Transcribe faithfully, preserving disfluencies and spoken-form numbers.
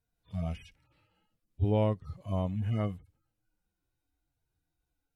slash blog. Um, we have